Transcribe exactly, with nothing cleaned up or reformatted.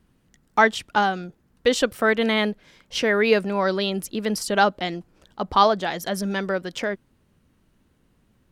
Arch um, Bishop Ferdinand Cherry of New Orleans even stood up and apologized as a member of the church.